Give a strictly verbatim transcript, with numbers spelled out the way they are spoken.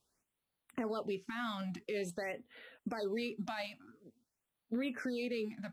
And what we found is that by re by recreating the